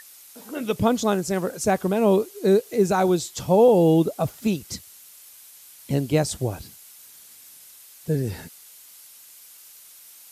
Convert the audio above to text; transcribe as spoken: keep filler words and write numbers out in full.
the punchline in San, Sacramento is I was told a feat. And guess what? The,